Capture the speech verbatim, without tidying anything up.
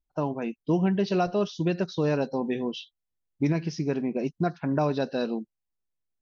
हूँ भाई, दो घंटे चलाता हूँ और सुबह तक सोया रहता हूँ बेहोश, बिना किसी गर्मी का, इतना ठंडा हो जाता है रूम।